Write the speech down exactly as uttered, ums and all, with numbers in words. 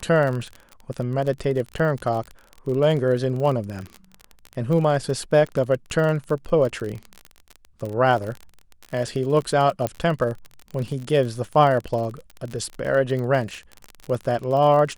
terms with a meditative turncock who lingers in one of them, and whom I suspect of a turn for poetry, though rather, as he looks out of temper when he gives the fire-plug a disparaging wrench with that large